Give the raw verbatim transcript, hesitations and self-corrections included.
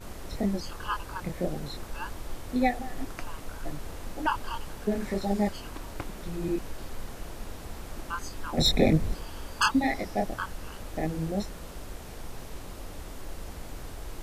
Ich kann das Entführung ist. Ja. Und auch keine Gebühren für Sonder, die ausgehen. Immer etwas an. Dann muss